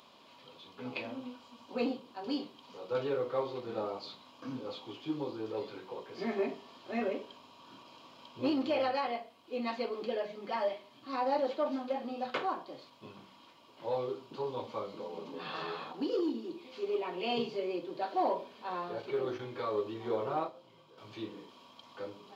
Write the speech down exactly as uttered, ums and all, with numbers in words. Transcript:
Donc, oui, ah oui. La dernière causa della, della costumes de l'altre coques. Uh-huh. Oui, oui. In que era d'ara, in la segunda la juncada, ara es tornen a obrir les portes. Oh, tornen a fer un po'. Ah, oui, e de l'anglès e de tot això. Perché la juncada di Viona, en fi,